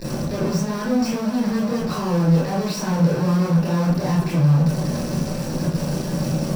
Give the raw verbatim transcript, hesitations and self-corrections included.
It was not until he heard their call on the other side that Ronald galloped after them.